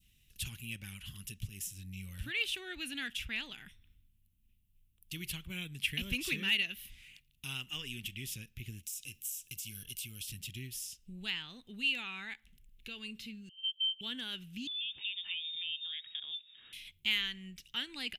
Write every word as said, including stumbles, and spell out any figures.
talking about haunted places in New York. Pretty sure it was in our trailer. Did we talk about it in the trailer? I think too? we might have. Um, I'll let you introduce it because it's it's it's your it's yours to introduce. Well, we are going to one of the and unlike